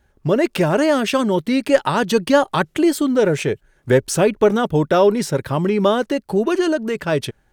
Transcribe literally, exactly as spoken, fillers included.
મને ક્યારેય આશા નહોતી કે આ જગ્યા આટલી સુંદર હશે. વેબસાઈટ પરના ફોટાઓની સરખામણીમાં તે ખૂબ જ અલગ દેખાય છે.